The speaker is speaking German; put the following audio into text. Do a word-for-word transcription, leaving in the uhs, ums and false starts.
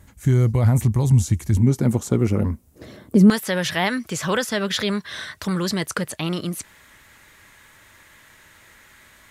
für Hansl-Blasmusik. Das musst du einfach selber schreiben. Das musst du selber schreiben, das hat er selber geschrieben. Darum losen wir jetzt kurz eine ins